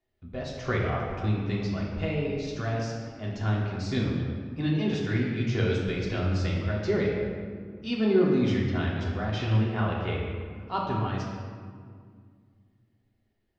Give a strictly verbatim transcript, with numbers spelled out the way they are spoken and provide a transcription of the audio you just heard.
The best trade-off between things like pay, stress, and time consumed in an industry you chose based on the same criteria. Even your leisure time is rationally allocated, optimized